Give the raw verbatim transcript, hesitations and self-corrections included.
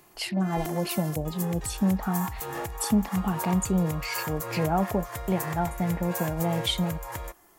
吃辣的，我选择就是清汤清汤化干净饮食，只要过两到三周左右再吃那个